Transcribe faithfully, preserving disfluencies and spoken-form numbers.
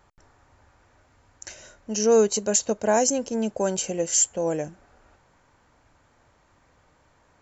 джой у тебя что праздники не кончились что ли